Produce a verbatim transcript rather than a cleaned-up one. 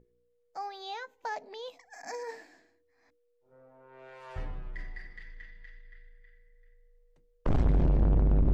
Oh yeah, fuck me. Uh.